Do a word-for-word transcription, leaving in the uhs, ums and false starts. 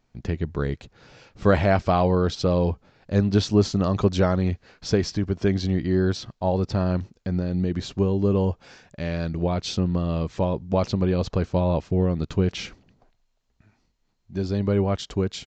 and take a break for a half hour or so and just listen to Uncle Johnny say stupid things in your ears all the time, and then maybe swill a little and watch some uh, fall, watch somebody else play Fallout four on the Twitch. Does anybody watch Twitch?